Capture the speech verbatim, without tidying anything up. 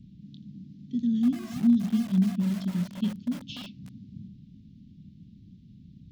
Did the lions not give any credit to this hate coach?